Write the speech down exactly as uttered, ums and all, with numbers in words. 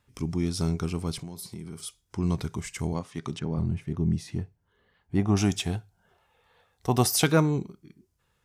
próbuje zaangażować mocniej we wspólnotę Kościoła, w jego działalność, w jego misję, w jego życie, to dostrzegam